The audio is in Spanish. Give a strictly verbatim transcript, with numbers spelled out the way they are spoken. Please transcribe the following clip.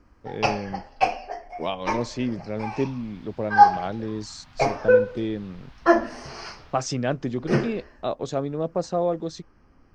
Eh, Wow, no, sí, realmente el- lo paranormal es ciertamente mm, fascinante. Yo creo que, ah, o sea, a mí no me ha pasado algo así